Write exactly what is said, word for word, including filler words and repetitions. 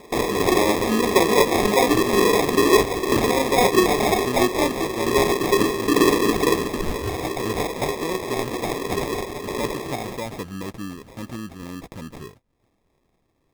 Of making hunting drones come true.